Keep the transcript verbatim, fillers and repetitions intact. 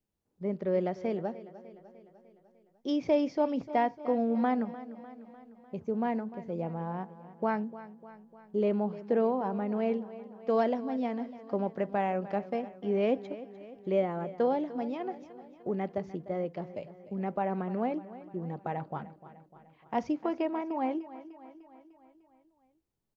dentro de la selva y se hizo amistad con un humano. Este humano, que se llamaba Juan, le mostró a Manuel todas las mañanas cómo preparar un café y de hecho le daba todas las mañanas una tacita de café, una para Manuel y una para Juan. Así fue que Manuel